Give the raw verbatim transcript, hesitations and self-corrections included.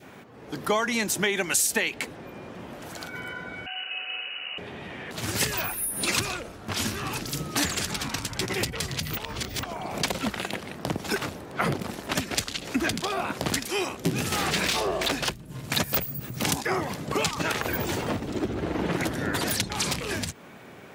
The Guardians made a mistake.